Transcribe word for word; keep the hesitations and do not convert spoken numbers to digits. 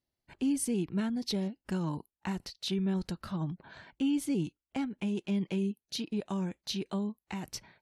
easy manager go at gmail dot com easy m a n a g e r g o at